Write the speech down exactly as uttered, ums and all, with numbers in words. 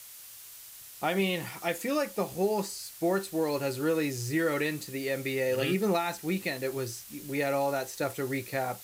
I mean, I feel like the whole sports world has really zeroed into the N B A. Mm-hmm. Like even last weekend, it was we had all that stuff to recap.